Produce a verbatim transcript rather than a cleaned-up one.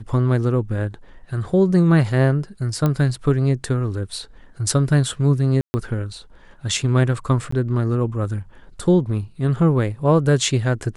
upon my little bed, and holding my hand, and sometimes putting it to her lips, and sometimes smoothing it with hers, as she might have comforted my little brother, told me, in her way, all that she had to